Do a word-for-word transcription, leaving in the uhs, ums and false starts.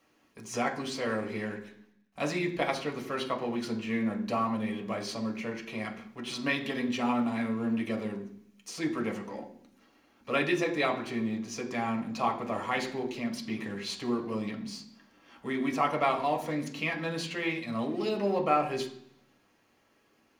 It's Zach Lucero here. As a youth pastor, the first couple of weeks of June are dominated by summer church camp, which has made getting John and I in a room together super difficult. But I did take the opportunity to sit down and talk with our high school camp speaker, Stuart Williams. We, we talk about all things camp ministry and a little about his